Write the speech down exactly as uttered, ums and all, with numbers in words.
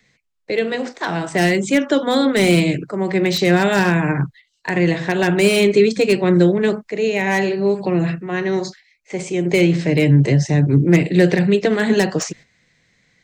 pero me gustaba, o sea, en cierto modo me, como que me llevaba a, a relajar la mente, y viste que cuando uno crea algo con las manos se siente diferente, o sea, me, lo transmito más en la cocina.